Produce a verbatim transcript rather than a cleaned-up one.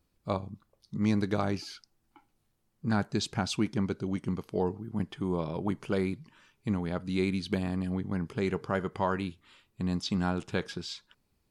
uh, me and the guys, not this past weekend, but the weekend before, we went to, uh, we played, you know, we have the eighties band, and we went and played a private party in Ensenada, Texas.